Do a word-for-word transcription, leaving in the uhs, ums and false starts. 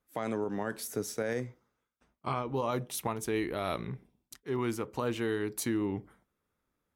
final remarks to say? Uh, well, I just want to say um, it was a pleasure to